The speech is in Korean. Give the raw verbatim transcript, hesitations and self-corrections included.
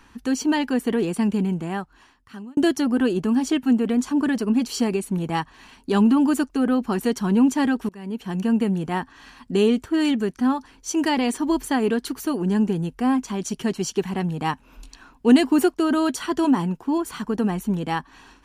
또 심할 것으로 예상되는데요. 강원도 쪽으로 이동하실 분들은 참고로 조금 해주셔야겠습니다. 영동고속도로 버스 전용차로 구간이 변경됩니다. 내일 토요일부터 신갈에 서법 사이로 축소 운영되니까 잘 지켜주시기 바랍니다. 오늘 고속도로 차도 많고 사고도 많습니다.